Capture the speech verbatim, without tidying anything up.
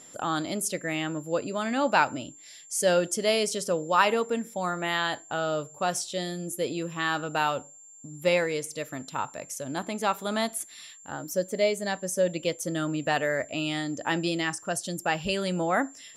on Instagram of what you want to know about me. So today is just a wide open format of questions that you have about various different topics. So nothing's off limits. Um, so today's an episode to get to know me better. And I'm being asked questions by Haley Moore,